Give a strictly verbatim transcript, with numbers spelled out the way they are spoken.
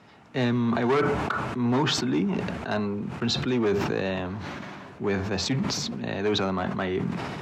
Um, I work mostly and principally with um, with uh, students. Uh, those are my, my